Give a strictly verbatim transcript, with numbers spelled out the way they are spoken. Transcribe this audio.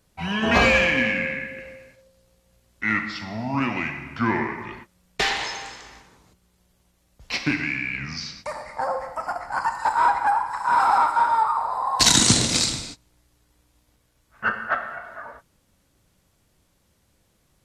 Me! It's really good. Kitties.